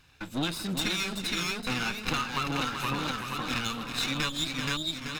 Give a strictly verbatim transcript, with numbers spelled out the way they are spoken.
I've listened to you, and I've got my work, and I'm